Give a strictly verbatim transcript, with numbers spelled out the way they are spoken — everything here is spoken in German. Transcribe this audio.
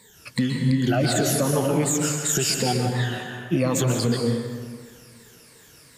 wie, wie leicht es dann noch ist, sich dann eher so eine, so eine